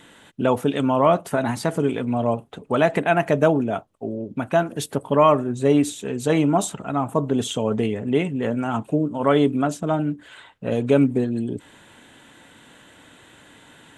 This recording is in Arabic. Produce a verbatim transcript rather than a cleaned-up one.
لو في الامارات فانا هسافر الامارات، ولكن انا كدوله ومكان استقرار زي زي مصر انا هفضل السعوديه. ليه؟ لان هكون قريب مثلا آه، جنب